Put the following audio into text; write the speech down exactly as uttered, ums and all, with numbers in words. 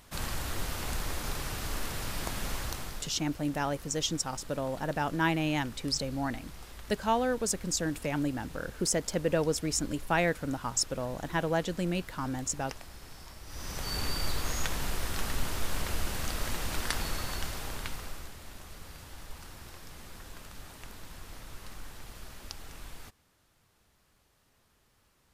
to Champlain Valley Physicians Hospital at about nine a m Tuesday morning. The caller was a concerned family member who said Thibodeau was recently fired from the hospital and had allegedly made comments about